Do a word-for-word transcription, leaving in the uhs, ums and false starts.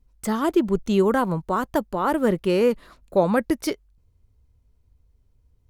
சாதி புத்தியோட அவன் பாத்த பார்வ இருக்கே, கொமட்டிச்சு.